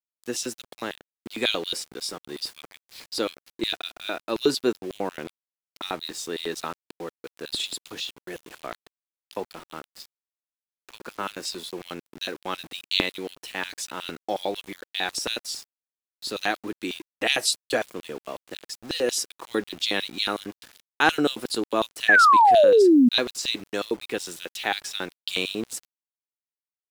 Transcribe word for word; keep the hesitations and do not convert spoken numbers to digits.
this is the plan. You gotta listen to some of these fucking... So, yeah, uh, Elizabeth Warren, obviously, is on board with this. She's pushing really hard. Pocahontas. Pocahontas is the one that wanted the annual tax on all of your assets. So that would be, that's definitely a wealth tax. This, according to Janet Yellen, I don't know if it's a wealth tax because, I would say no, because it's a tax on gains.